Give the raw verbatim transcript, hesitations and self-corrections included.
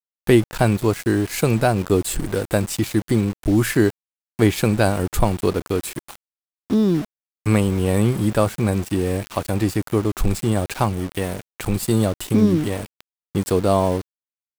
被看作是圣诞歌曲的，但其实并不是为圣诞而创作的歌曲。嗯，每年一到圣诞节，好像这些歌都重新要唱一遍，重新要听一遍。嗯、你走到